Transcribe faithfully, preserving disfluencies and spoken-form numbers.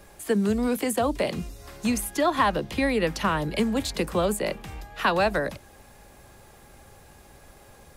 The moonroof is open. You still have a period of time in which to close it. However,